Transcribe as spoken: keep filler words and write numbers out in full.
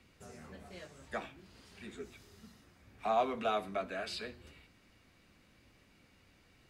Ja, is goed. Ah, we blijven bij de S, hè.